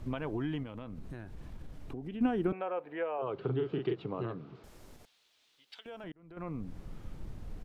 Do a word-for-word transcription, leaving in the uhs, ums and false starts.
만약 올리면은 예. 독일이나 이런 나라들이야 견딜 수 있겠지만은 예. 이탈리아나 이런 데는